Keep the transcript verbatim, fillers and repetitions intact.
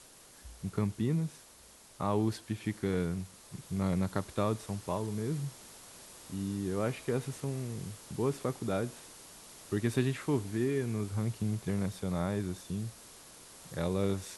em Campinas. A U S P fica na, na capital de São Paulo mesmo. E eu acho que essas são boas faculdades, porque se a gente for ver nos rankings internacionais, assim, elas